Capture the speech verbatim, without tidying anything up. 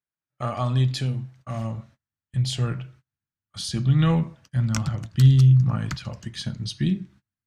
uh, I'll need to uh, insert a sibling node, and I'll have B, my topic sentence B.